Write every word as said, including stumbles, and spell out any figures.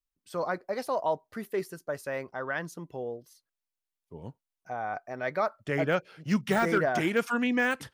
so I, I guess I'll, I'll preface this by saying I ran some polls. Cool. Uh, and I got data. A, you gathered data. data for me, Matt?